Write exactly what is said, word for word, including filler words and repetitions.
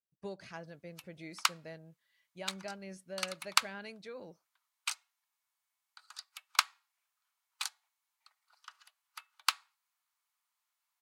book hasn't been produced, and then Young Gun is the the crowning jewel.